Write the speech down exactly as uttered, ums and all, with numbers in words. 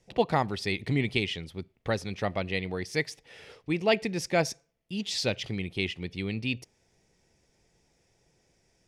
multiple conversa- communications with President Trump on January sixth. We'd like to discuss each such communication with you in detail.